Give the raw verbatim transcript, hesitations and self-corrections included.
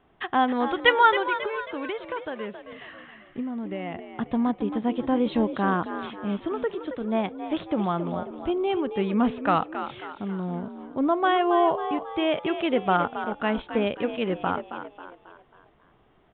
あのとてもあのリクエスト嬉しかったです。今ので温まっていただけたでしょうか。えー、その時ちょっとね、ぜひともあのペンネームといいますか、あのお名前を言ってよければ、公開してよければ